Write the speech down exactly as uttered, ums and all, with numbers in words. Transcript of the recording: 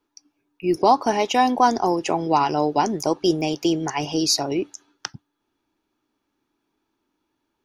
如果佢喺將軍澳頌華路搵唔到便利店買汽水